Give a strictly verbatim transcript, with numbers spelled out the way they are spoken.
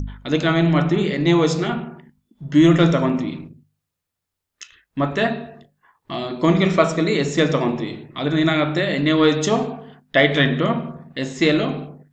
ಅದಕ್ಕೆ ನಾವೇನು ಮಾಡ್ತೀವಿ ಎನ್ ಎ ಓ ಎಸ್ನ ಬ್ಯೂಟಲ್ ತಗೊತೀವಿ ಮತ್ತು ಕೋನಿಕಲ್ ಫ್ಲಾಸ್ಕಲ್ಲಿ ಎಸ್ ಸಿ ಎಲ್ ತೊಗೊತೀವಿ. ಅದರಿಂದ ಏನಾಗುತ್ತೆ N A O H ಟೈಟ್ರೆಂಟು, S C L